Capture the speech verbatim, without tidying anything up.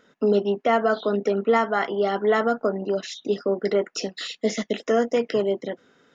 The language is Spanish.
meditaba, contemplaba y hablaba con Dios, dijo Gretchen. El sacerdote que le trataba